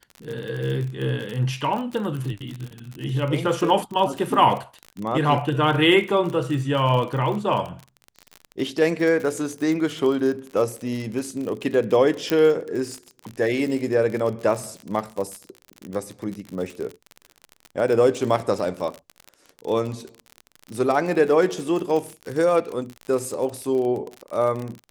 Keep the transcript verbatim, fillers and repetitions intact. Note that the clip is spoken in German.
äh, äh, entstanden? Oder ich habe mich das schon oftmals gefragt. Martin, ihr habt ja da Regeln, das ist ja grausam. Ich denke, das ist dem geschuldet, dass die wissen, okay, der Deutsche ist derjenige, der genau das macht, was, was die Politik möchte. Ja, der Deutsche macht das einfach. Und solange der Deutsche so drauf hört und das auch so ähm,